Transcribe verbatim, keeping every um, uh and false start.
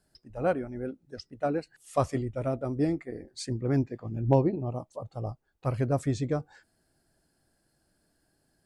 hospitalario, a nivel de hospitales, facilitará también que simplemente con el móvil, no hará falta la tarjeta física,